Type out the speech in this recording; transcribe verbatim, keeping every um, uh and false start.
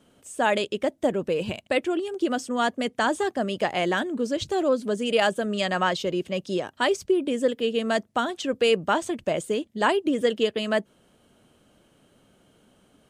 साढ़े इकहत्तर रुपए है। पेट्रोलियम की मसनूआत में ताज़ा कमी का ऐलान गुज़श्ता रोज वज़ीर आज़म मियां नवाज शरीफ ने किया। हाई स्पीड डीजल की कीमत पाँच रुपए बासठ पैसे, लाइट डीजल की कीमत